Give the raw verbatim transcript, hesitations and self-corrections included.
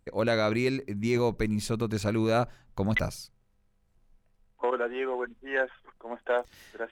Hola Gabriel, Diego Penisoto te saluda, ¿cómo estás? Hola Diego, buenos días, ¿cómo estás? Gracias